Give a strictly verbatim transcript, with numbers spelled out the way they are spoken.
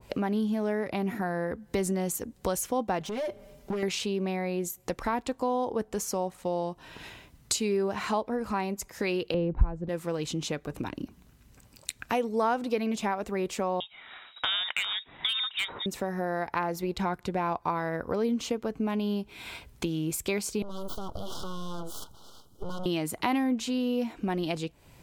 Money Healer in her business Blissful Budget, where she marries the practical with the soulful to help her clients create a positive relationship with money. I loved getting to chat with Rachel for her as we talked about our relationship with money, the scarcity mindset we have, money as energy, money education,